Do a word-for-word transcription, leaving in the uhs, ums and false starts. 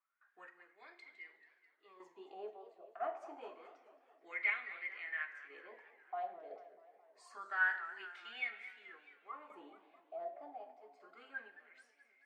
What we want to do is be able to activate it, or download it and activate it, find it, so that we can feel worthy and connected to the universe.